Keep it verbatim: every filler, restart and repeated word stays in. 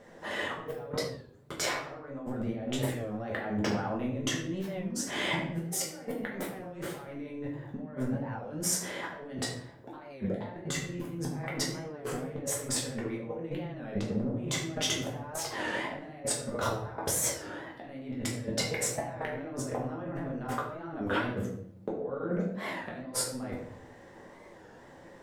over the edge, feeling like I'm drowning in too many things. And this year, I think I'm finally finding more of the balance. I went, I added too many things back into my life right as things started to reopen again, and I did way too much too fast, and then I had sort of a collapse, and I needed to take a step back, and then I was like, well, now I don't have enough going on, I'm kind of bored, and also my